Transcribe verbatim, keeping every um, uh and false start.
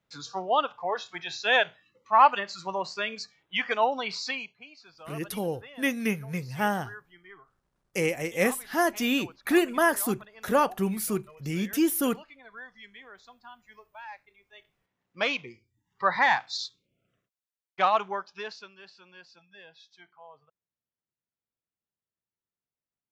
For one, of course, we just said, providence is one of those things you can only see pieces of. หรือโทรหนึ่งหนึ่งหนึ่งห้า เอ ไอ เอส ไฟว์ จี คลื่นมากสุดครอบคลุมสุดดีที่สุด Maybe, perhaps, God worked this and this and this and this to cause that.